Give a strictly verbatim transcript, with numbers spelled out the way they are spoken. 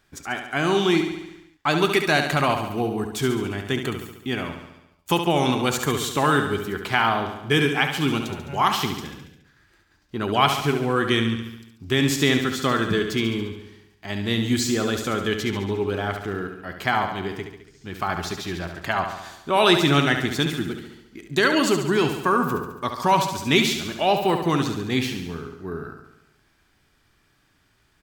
I, I only, I look at that cutoff of World War Two and I think of, you know, football on the West Coast started with your Cal, then it actually went to Washington. You know, Washington, Oregon, then Stanford started their team, and then U C L A started their team a little bit after uh, Cal, maybe I think maybe five or six years after Cal. All eighteenth hundred, nineteenth century, but there was a real fervor across this nation. I mean, all four corners of the nation were were